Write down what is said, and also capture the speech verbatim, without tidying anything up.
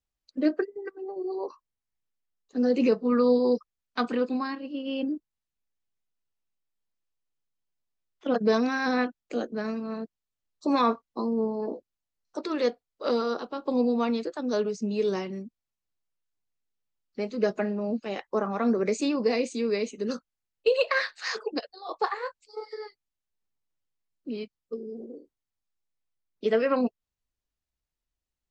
Udah penuh. Tanggal tiga puluh April kemarin. Telat banget, telat banget. Aku mau, mau aku tuh lihat eh, apa pengumumannya itu tanggal dua puluh sembilan. Dan itu udah penuh kayak orang-orang udah pada see you guys, see you guys itu loh. Ini apa? Aku nggak tahu apa-apa gitu. Ya tapi emang